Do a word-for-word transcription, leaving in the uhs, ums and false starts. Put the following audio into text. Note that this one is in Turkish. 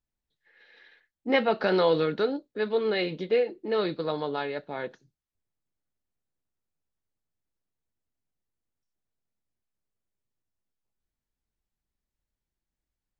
Ne bakanı olurdun ve bununla ilgili ne uygulamalar yapardın?